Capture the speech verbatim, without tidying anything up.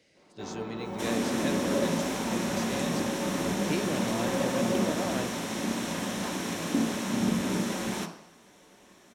The Zoom meeting, the guys had stands. He went on, and when he went on,